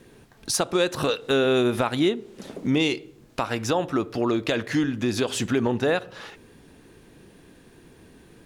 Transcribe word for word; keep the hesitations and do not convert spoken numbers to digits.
Ça peut être euh, varié, mais par exemple, pour le calcul des heures supplémentaires,